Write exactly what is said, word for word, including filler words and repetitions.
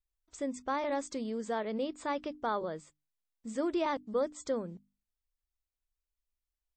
inspire us to use our innate psychic powers. Zodiac Birthstone.